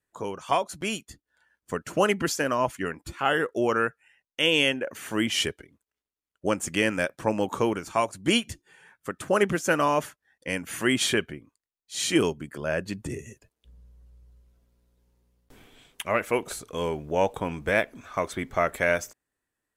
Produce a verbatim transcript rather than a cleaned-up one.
code HawksBeat for twenty percent off your entire order and free shipping. Once again, that promo code is HawksBeat for twenty percent off and free shipping. She'll be glad you did. All right, folks, uh, welcome back. HawksBeat Podcast.